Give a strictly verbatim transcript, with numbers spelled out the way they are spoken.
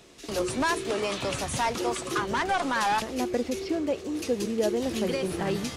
Los más violentos asaltos a mano armada. La percepción de inseguridad en las calles del país.